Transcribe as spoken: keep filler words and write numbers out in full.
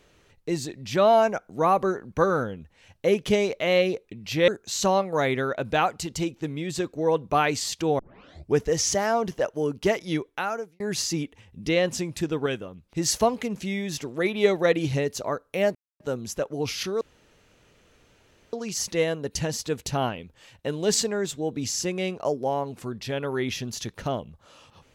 is John Robert Byrne, a k a. J songwriter, about to take the music world by storm with a sound that will get you out of your seat dancing to the rhythm. His funk-infused, radio-ready hits are anthems that will surely stand the test of time, and listeners will be singing along for generations to come.